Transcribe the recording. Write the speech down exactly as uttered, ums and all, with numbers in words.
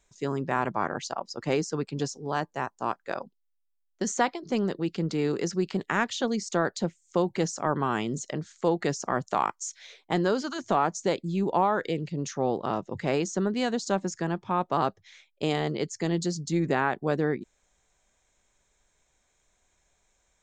feeling bad about ourselves, okay? So we can just let that thought go. The second thing that we can do is we can actually start to focus our minds and focus our thoughts. And those are the thoughts that you are in control of, okay? Some of the other stuff is going to pop up and it's going to just do that, whether